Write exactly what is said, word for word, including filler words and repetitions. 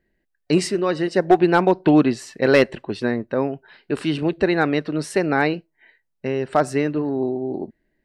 ensinou a gente a bobinar motores elétricos, né? Então, eu fiz muito treinamento no Senai, é, fazendo